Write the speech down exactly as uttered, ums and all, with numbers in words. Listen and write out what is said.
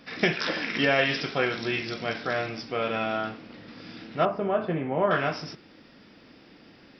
Yeah, I used to play with leagues with my friends, but uh, not so much anymore. Not so